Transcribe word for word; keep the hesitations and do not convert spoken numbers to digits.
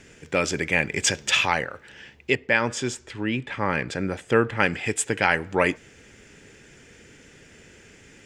It does it again. It's a tire. It bounces three times, and the third time hits the guy right